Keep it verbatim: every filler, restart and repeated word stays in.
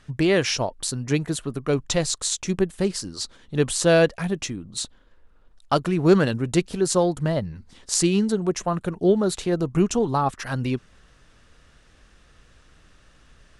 beer shops and drinkers with grotesque, stupid faces in absurd attitudes, ugly women and ridiculous old men, scenes in which one can almost hear the brutal laughter and the